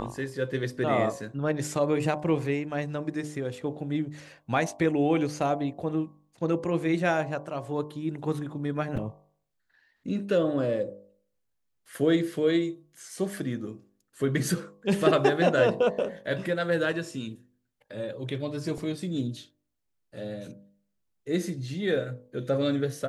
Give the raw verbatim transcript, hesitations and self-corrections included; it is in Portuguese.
Não sei se já teve a experiência. No maniçoba eu já provei, mas não me desceu. Acho que eu comi mais pelo olho, sabe? E quando, quando eu provei já, já travou aqui e não consegui comer mais não. Então, é, foi, foi sofrido. Foi bem, so... pra falar bem a verdade. É porque, na verdade, assim, é, o que aconteceu foi o seguinte. Esse dia eu tava no aniversário